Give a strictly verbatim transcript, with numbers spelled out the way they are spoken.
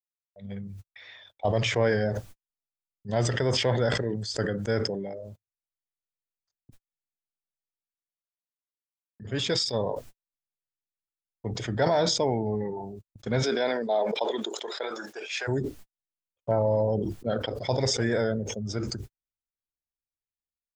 يعني تعبان شوية يعني. أنا عايزة كده تشرح لي آخر المستجدات ولا مفيش لسه. كنت في الجامعة لسه وكنت نازل يعني من على محاضرة الدكتور خالد الدهشاوي. ف يعني كانت محاضرة سيئة يعني فنزلت.